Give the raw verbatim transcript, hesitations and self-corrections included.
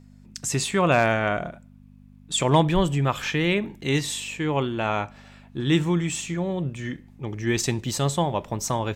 c'est sur, la, sur l'ambiance du marché et sur la, l'évolution du, donc du S and P cinq cents, on va prendre ça en